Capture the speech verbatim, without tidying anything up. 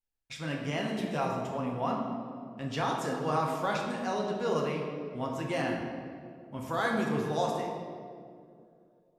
freshman again in two thousand twenty-one, and Johnson will have freshman eligibility once again when Freiermuth was lost